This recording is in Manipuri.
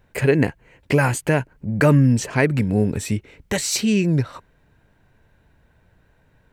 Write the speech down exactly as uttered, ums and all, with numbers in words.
ꯈꯔꯅ ꯀ꯭ꯂꯥꯁꯇ ꯒꯝꯁ ꯍꯥꯏꯕꯒꯤ ꯃꯑꯣꯡ ꯑꯁꯤ ꯇꯁꯦꯡꯅ